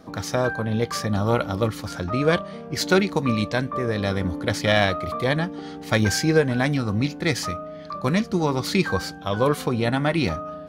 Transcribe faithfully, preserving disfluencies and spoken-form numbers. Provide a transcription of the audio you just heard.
casada con el ex senador Adolfo Saldívar, histórico militante de la democracia cristiana, fallecido en el año dos mil trece. Con él tuvo dos hijos, Adolfo y Ana María.